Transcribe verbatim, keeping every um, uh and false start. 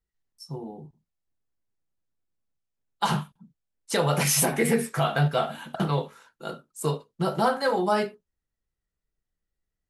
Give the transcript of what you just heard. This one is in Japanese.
そう。あ、じゃあ私だけですか？なんか、あの、なそう、な、なんでも毎